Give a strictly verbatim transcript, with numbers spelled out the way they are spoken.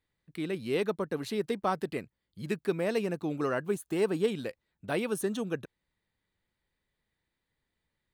வாழ்க்கையில ஏகப்பட்ட விஷயத்தை பாத்துட்டேன், இதுக்கு மேல எனக்கு உங்களோட அட்வைஸ் தேவையே இல்ல. தயவு செஞ்சு உங்க